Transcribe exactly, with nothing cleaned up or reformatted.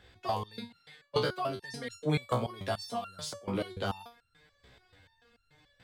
talliin. Otetaan nyt esimerkiksi kuinka moni tässä ajassa, kun löytää